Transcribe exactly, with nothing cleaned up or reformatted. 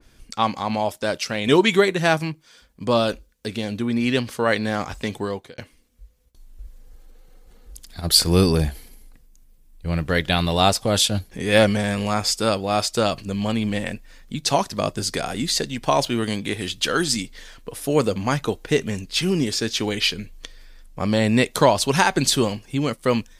I'm I'm off that train. It would be great to have him, but again, do we need him for right now? I think we're okay. Absolutely. You want to break down the last question? Yeah, man. Last up, last up. The money man. You talked about this guy. You said you possibly were going to get his jersey before the Michael Pittman Junior situation. My man, Nick Cross. What happened to him? He went from